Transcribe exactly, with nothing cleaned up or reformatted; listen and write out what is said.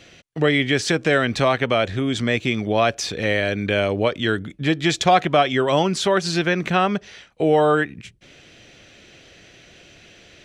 where you just sit there and talk about who's making what and uh, what you're just talk about your own sources of income, or